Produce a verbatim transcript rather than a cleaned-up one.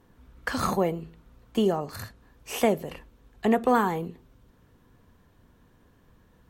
cychwyn, diolch, llyfr, yn y blaen.